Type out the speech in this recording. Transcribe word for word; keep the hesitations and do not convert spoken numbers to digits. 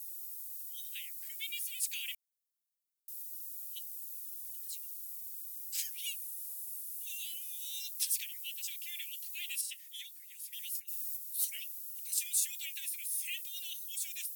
仕事に対する正当な報酬です。